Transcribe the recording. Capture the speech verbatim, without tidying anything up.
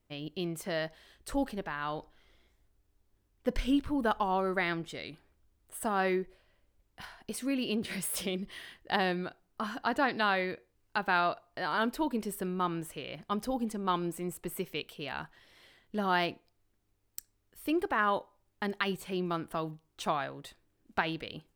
me into talking about the people that are around you. So it's really interesting. Um, I, I don't know about, I'm talking to some mums here. I'm talking to mums in specific here. Like, think about an eighteen month old child, baby,